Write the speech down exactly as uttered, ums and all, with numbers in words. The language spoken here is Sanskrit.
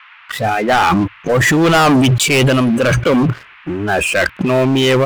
छायां पशूनां विच्छेदनं द्रष्टुं न शक्नोम्येव।